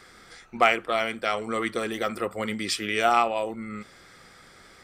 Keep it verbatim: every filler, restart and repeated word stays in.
va a ir probablemente a un lobito de licántropo en invisibilidad o a un